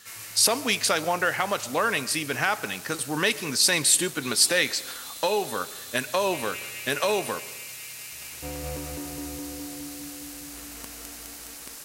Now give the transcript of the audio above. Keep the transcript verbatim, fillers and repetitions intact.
Some weeks I wonder how much learning's even happening because we're making the same stupid mistakes over and over and over.